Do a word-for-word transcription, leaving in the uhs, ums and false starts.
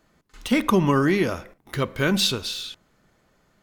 Tecomaria capensis.